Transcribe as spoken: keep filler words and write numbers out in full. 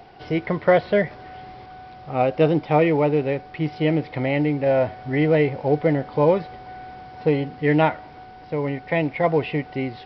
heat compressor. Uh, it doesn't tell you whether the P C M is commanding the relay open or closed, so you, you're not. So when you're trying to troubleshoot these